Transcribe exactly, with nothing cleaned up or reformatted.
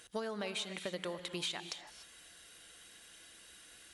Voyle motioned for the door to be shut.